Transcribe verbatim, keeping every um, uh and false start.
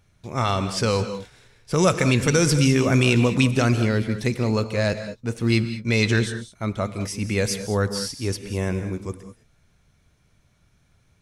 Um, so, so look, I mean, for those of you, I mean, what we've done here is we've taken a look at the three majors. I'm talking C B S Sports, E S P N, and we've looked at